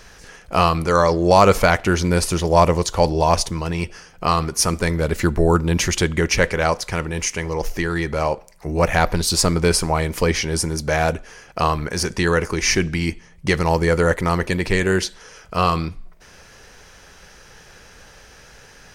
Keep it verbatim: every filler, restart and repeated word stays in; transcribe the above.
Um, there are a lot of factors in this. There's a lot of what's called lost money. Um, it's something that if you're bored and interested, go check it out. It's kind of an interesting little theory about what happens to some of this and why inflation isn't as bad um, as it theoretically should be, given all the other economic indicators. Um,